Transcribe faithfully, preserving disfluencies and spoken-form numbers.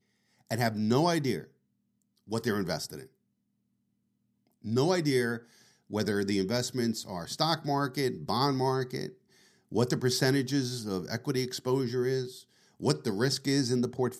and have no idea what they're invested in. No idea whether the investments are stock market, bond market, what the percentages of equity exposure is, what the risk is in the portfolio.